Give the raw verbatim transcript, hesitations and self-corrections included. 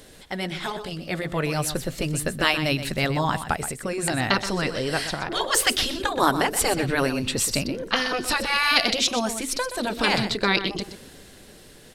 and then helping everybody else with the things that they need for their life, basically, isn't it? Absolutely, that's right. What was the Kindle one? That sounded really interesting. Um, so they're additional assistants that are funded yeah. to go into